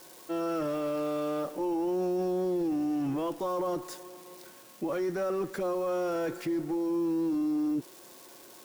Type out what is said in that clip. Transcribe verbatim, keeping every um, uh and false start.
وإذا الكواكب